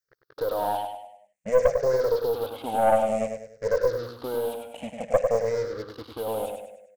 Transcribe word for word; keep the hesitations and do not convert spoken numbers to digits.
která je takový, do toho začování, kde existuje všichni takový, kdy přišel